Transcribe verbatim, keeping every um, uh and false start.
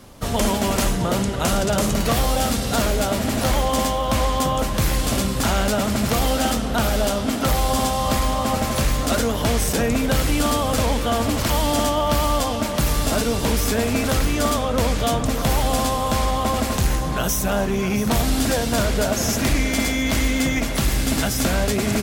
من علمدارم علمدار من علمدارم علمدار هر حسینم یار و غمخوار هر حسینم یار و غمخوار نه سری مانده نه دستی نه سری